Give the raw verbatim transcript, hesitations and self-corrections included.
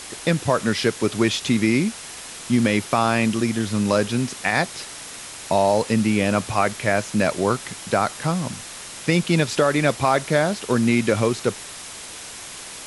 In partnership with Wish T V, you may find Leaders and Legends at all indiana podcast network dot com. Thinking of starting a podcast or need to host a